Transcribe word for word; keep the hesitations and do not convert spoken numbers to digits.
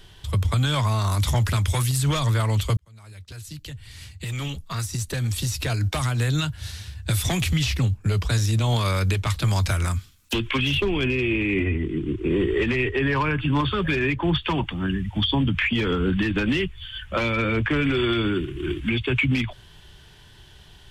Entrepreneur, un tremplin provisoire vers l'entrepreneuriat classique et non un système fiscal parallèle. Franck Michelon, le président euh, départemental. Notre position, elle est, elle est, elle est relativement simple, elle est constante. Elle est constante depuis euh, des années, euh, que le, le statut de micro